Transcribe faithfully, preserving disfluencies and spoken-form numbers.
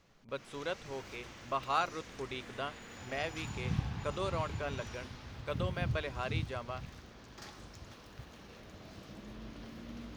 ਬਦਸੂਰਤ ਹੋ ਕੇ ਬਹਾਰ ਰੁੱਤ ਉਡੀਕਦਾਂ ਮੈਂ ਵੀ ਕਿ ਕਦੋਂ ਰੌਣਕਾਂ ਲੱਗਣ, ਕਦੋਂ ਮੈਂ ਬਲਿਹਾਰੀ ਜਾਵਾਂ.